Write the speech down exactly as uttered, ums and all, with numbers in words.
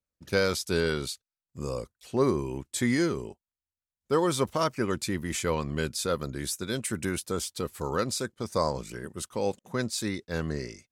test is the clue to you. There was a popular T V show in the mid seventies that introduced us to forensic pathology. It was called Quincy M E.